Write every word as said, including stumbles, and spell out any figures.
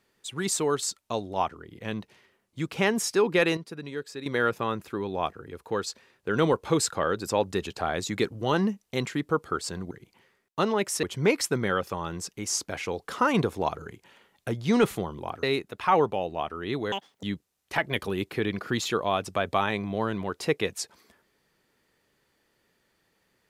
It's Resource, a lottery, and you can still get into the New York City Marathon through a lottery. Of course, there are no more postcards. It's all digitized. You get one entry per person, unlike which makes the marathons a special kind of lottery, a uniform lottery, the Powerball lottery, where you technically could increase your odds by buying more and more tickets.